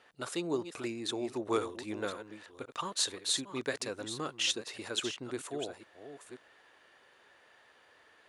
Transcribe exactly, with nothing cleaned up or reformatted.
Nothing will please all the world, you know, but parts of it suit me better than much that he has written before.